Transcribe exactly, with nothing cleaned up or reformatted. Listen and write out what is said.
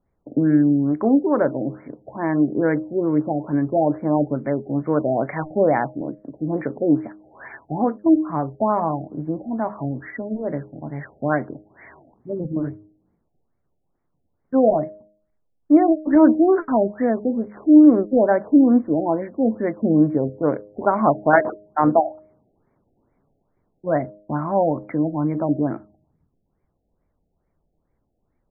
嗯，工作的东西，看为了记录一下，可能第二天要准备工作的开会啊什么，提前准备一下。然后正好到已经看到很深夜的时候，才十二点，那个时候对，因为那时候正好是就是清明节到清明节嘛，就是正式的清明节，就就刚好十二点刚到，对，然后整个房间断电了。